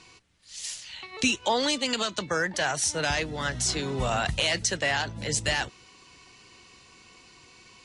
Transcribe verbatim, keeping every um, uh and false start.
The only thing about the bird deaths that I want to uh, add to that is that